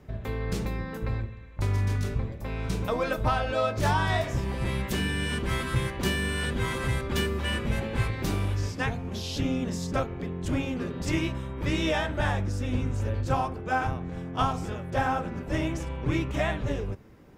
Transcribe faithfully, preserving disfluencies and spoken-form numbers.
I will apologize. Snack machine is stuck between the T V and magazines that talk about our self-doubt and the things we can't live with.